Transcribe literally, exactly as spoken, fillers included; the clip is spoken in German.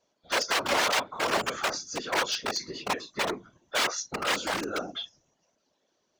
Das Kampala-Abkommen befasst sich ausschließlich mit dem ersten Asylland.